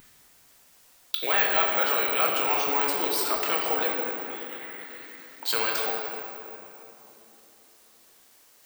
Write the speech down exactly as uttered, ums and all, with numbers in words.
Ouais, grave, là j'aurais grave du rangement et tout, donc ce sera plus un problème. J'aimerais trop.